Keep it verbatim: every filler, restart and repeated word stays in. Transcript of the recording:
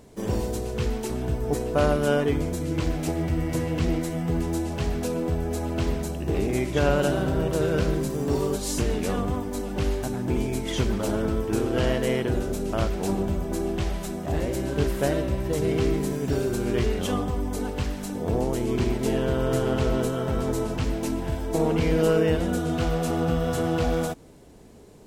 Paris, les gars de l'océan, à mi-chemin de Rennes et de Macron, et de fête et de légende, on y vient, on y revient.